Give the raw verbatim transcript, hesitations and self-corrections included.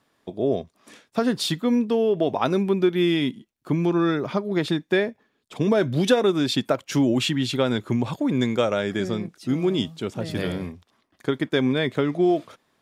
거고 사실 지금도 뭐 많은 분들이 근무를 하고 계실 때 정말 무자르듯이 딱 주 오십이 시간을 근무하고 있는가라에 대해서는 그렇죠. 의문이 있죠, 사실은. 네. 그렇기 때문에 결국